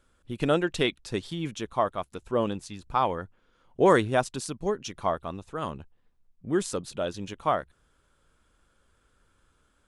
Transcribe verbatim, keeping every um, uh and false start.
He can undertake to heave Jakark off the throne and seize power, or he has to support Jakark on the throne. We're subsidizing Jakark.